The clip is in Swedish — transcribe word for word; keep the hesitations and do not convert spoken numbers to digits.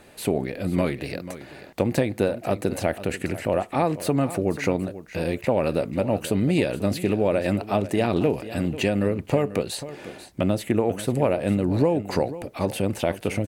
såg en möjlighet. De tänkte att en traktor skulle klara allt som en Fordson eh, klarade, men också mer. Den skulle vara en allt-i-allo, en general purpose. Men den skulle också vara en row crop, alltså en traktor som